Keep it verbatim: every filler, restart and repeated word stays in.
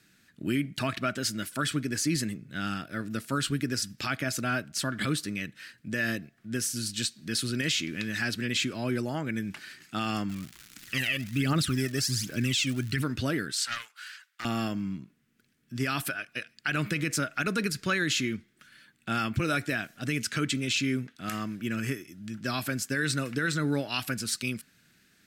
We talked about this in the first week of the season, uh, or the first week of this podcast that I started hosting it, that this is just, this was an issue, and it has been an issue all year long. And, then, um, and, and to be honest with you, this is an issue with different players. So, um, the off, I don't think it's a, I don't think it's a player issue. Um, put it like that. I think it's a coaching issue. Um, you know, the, the offense, there is no, there is no real offensive scheme